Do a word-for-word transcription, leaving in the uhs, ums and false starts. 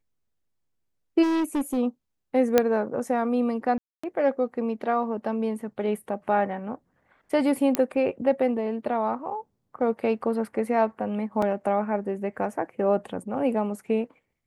Sí, sí, sí, es verdad. O sea, a mí me encanta, pero creo que mi trabajo también se presta para, ¿no? O sea, yo siento que depende del trabajo. Creo que hay cosas que se adaptan mejor a trabajar desde casa que otras, ¿no? Digamos que